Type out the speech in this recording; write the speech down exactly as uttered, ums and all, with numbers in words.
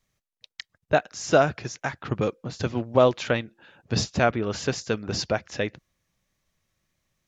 That circus acrobat must have a well-trained vestibular system, the spectator